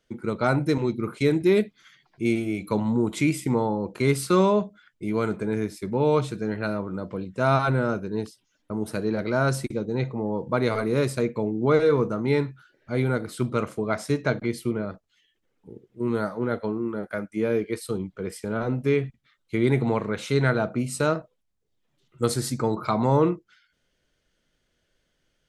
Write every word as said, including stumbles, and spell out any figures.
crocante, muy crujiente y con muchísimo queso. Y bueno, tenés de cebolla, tenés la napolitana, tenés la mozzarella clásica, tenés como varias variedades, hay con huevo también. Hay una que es super fogaceta, que es una, una, una con una cantidad de queso impresionante, que viene como rellena la pizza, no sé si con jamón.